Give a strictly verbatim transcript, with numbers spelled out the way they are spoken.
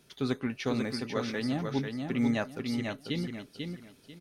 что заключенные соглашения будут применяться всеми теми,